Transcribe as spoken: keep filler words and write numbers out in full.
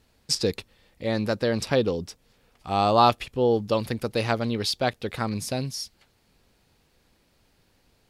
and that they're entitled. Uh, a lot of people don't think that they have any respect or common sense.